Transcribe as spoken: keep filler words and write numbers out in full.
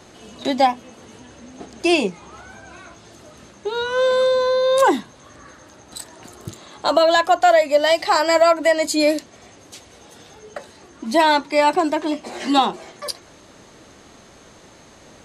Sudah. Ki. अब अगला कत रह गया खाना रख देने चाहिए झाँप के अखन तक न